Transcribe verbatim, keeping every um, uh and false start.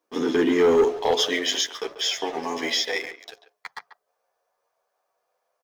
The video also uses clips from the movie Saved.